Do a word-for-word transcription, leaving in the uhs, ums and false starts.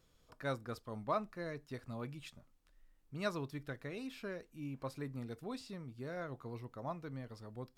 Подкаст Газпромбанка «Технологично». Меня зовут Виктор Корейша, и последние лет восемь я руковожу командами разработки